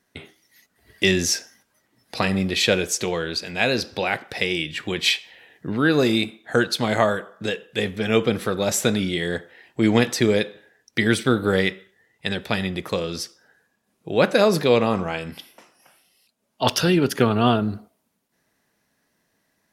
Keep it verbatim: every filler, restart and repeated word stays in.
is planning to shut its doors, and that is Black Page, which really hurts my heart that they've been open for less than a year. We went to it. Beers were great, and they're planning to close. What the hell's going on, Ryan? I'll tell you what's going on.